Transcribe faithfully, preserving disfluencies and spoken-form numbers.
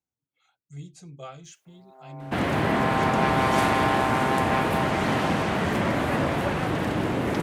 Wie zum Beispiel einen